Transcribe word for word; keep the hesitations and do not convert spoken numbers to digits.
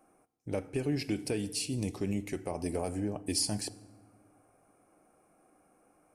La perruche de Tahiti n'est connue que par des gravures et cinq spécimens.